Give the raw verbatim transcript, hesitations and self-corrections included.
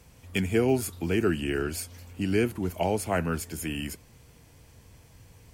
In Hill's later years, he lived with Alzheimer's disease